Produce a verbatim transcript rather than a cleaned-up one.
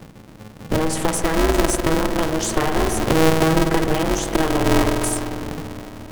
Les façanes estan arrebossades imitant carreus trebalats.